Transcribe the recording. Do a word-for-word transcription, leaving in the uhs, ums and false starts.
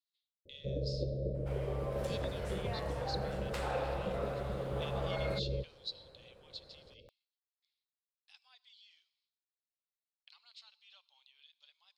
is living a dream sportsman and eating Cheetos all day and watching T V. That might be you, and I'm not trying to beat up on you, but it might